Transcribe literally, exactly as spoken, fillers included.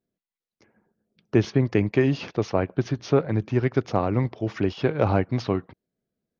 Deswegen denke ich, dass Waldbesitzer eine direkte Zahlung pro Fläche erhalten sollten.